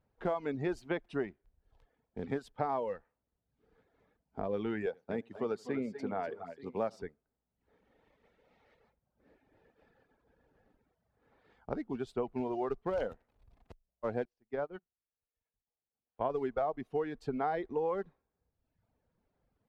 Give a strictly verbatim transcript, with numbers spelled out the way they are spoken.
come in His victory, in His power. Hallelujah. Thank you for the singing tonight. It's a blessing. I think we'll just open with a word of prayer. Our heads together. Father, we bow before you tonight, Lord.